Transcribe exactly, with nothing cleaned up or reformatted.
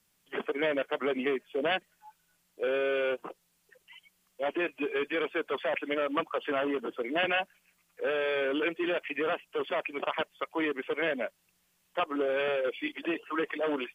استغنينا قبل نهاية السنة. إعداد دراسات توسعة المنطقة الصناعية بفرنانة، الانطلاق في دراسة توسعة المساحات السقوية بفرنانة قبل في بداية الفلاك الأول